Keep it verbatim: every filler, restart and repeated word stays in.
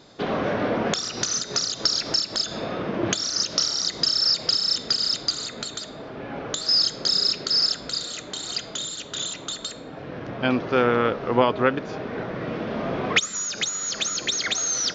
And uh, about rabbit?